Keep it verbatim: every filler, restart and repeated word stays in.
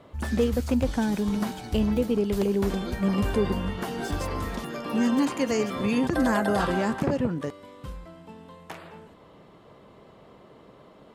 ദൈവത്തിൻ്റെ കാരുണ്യം എൻ്റെ വിരലുകളിലൂടെ നിന്നെ തൊടുന്നു. ഞങ്ങൾക്കിടയിൽ വീടും നാടും അറിയാത്തവരുണ്ട്.